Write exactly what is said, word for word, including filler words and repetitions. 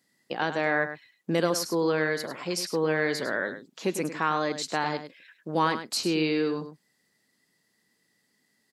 other middle schoolers or high schoolers or kids in college that want to